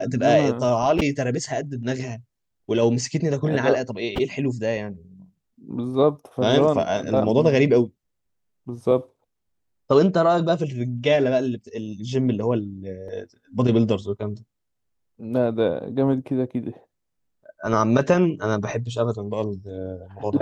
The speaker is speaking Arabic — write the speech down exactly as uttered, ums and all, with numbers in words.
هتبقى انا طالعه لي ترابيسها قد دماغها، ولو مسكتني تاكلني علقه. لا طب ايه ايه الحلو في ده يعني؟ بالظبط، فاللي فاهم؟ هو لا فالموضوع ده م- غريب قوي. بالظبط. طب انت رايك بقى في الرجاله بقى اللي بت... الجيم اللي هو ال- البودي بيلدرز والكلام ده؟ لا ده جامد كده كده. انا عامه انا ما بحبش ابدا بقى الموضوع ده.